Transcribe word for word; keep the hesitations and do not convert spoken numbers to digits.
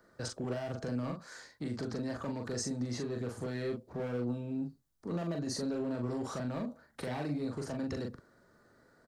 curarte, ¿no? Y tú tenías como que ese indicio de que fue por un, una maldición de alguna bruja, ¿no? Que alguien justamente le